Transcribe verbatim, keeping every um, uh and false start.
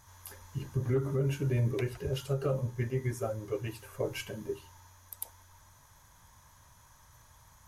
Ich beglückwünsche den Berichterstatter und billige seinen Bericht vollständig.